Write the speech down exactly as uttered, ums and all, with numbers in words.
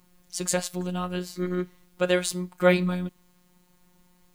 successful than others. Mm-hmm. But there are some great moments.